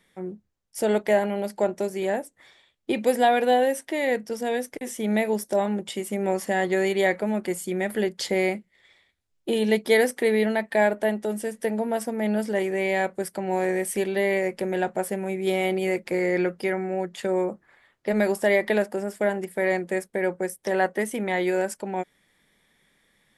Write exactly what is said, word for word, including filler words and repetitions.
Solo quedan unos cuantos días. Y pues la verdad es que tú sabes que sí me gustaba muchísimo, o sea, yo diría como que sí me fleché y le quiero escribir una carta, entonces tengo más o menos la idea, pues como de decirle de que me la pasé muy bien y de que lo quiero mucho, que me gustaría que las cosas fueran diferentes, pero pues te late si me ayudas como...